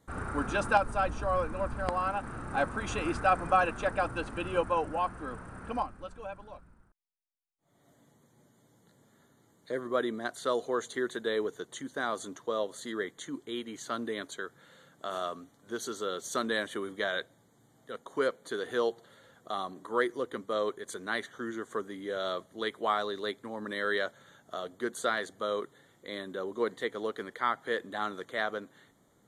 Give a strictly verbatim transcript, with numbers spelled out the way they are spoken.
We're just outside Charlotte, North Carolina. I appreciate you stopping by to check out this video boat walkthrough. Come on, let's go have a look. Hey everybody, Matt Selhorst here today with the two thousand twelve Sea Ray two eighty Sundancer. Um, this is a Sundancer. We've got it equipped to the hilt. Um, great looking boat. It's a nice cruiser for the uh, Lake Wylie, Lake Norman area. Uh, good sized boat. And uh, we'll go ahead and take a look in the cockpit and down to the cabin.